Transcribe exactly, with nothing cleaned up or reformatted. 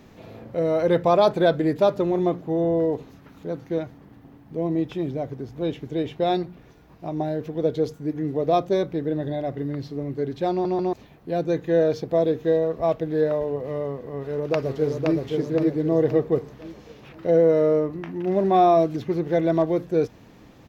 reparat, reabilitat în urmă cu, cred că, două mii cinci, dacă de doisprezece treisprezece ani. Am mai făcut acest încă o dată, pe vremea când era prim-ministru domnul Tăricianu. No, no. Iată că se pare că apele au uh, erodat acest dig și trebuie din nou refăcut. Uh, în urma discuției pe care le-am avut